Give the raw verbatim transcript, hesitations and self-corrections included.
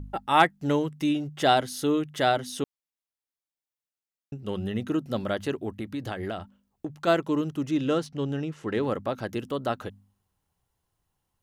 आठ णव तीन चार स चार स नोंदणीकृत क्रमांकाचेर ओटीपी धाडला, उपकार करून तुजी लस नोंदणी फुडें व्हरपा खातीर तो दाखय.